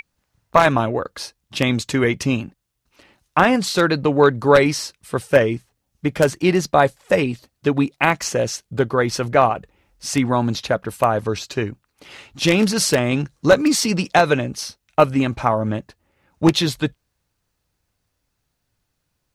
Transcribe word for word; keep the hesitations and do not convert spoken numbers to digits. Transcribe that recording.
by my works, James two eighteen. I inserted the word grace for faith because it is by faith that we access the grace of God. See Romans chapter five, verse two. James is saying, let me see the evidence of the empowerment, which is the